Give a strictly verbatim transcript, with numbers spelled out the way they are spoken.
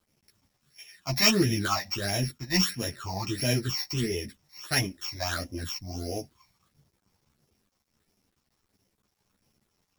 I generally like jazz, but this record is oversteered. Thanks, Loudness War.